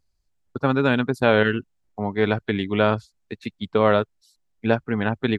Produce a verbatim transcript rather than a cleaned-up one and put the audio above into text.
Justamente también empecé a ver como que las películas de chiquito, ¿verdad? Y las primeras películas